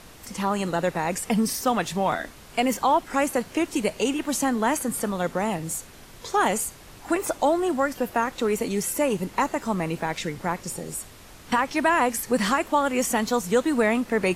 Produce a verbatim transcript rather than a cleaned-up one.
Italian leather bags, and so much more. And is all priced at fifty to eighty percent less than similar brands. Plus, Quince only works with factories that use safe and ethical manufacturing practices. Pack your bags with high-quality essentials you'll be wearing for vacation.